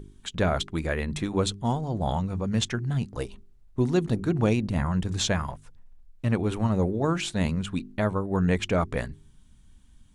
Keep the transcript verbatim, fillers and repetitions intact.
next dust we got into was all along of a Mister Knightley, who lived a good way down to the south, and it was one of the worst things we ever were mixed up in.